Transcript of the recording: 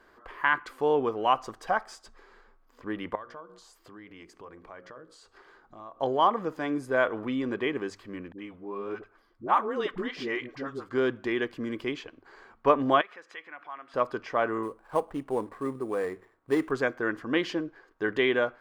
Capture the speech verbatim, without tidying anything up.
packed full with lots of text, three D bar charts, three D exploding pie charts, uh, a lot of the things that we in the DataViz community would not really appreciate in terms of good data communication. But Mike has taken upon himself to try to help people improve the way they present their information, their data,